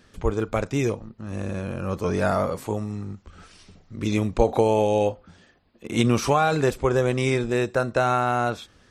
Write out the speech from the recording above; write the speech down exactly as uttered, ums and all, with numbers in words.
Después del partido, eh, el otro día fue un vídeo un poco inusual, después de venir de tantas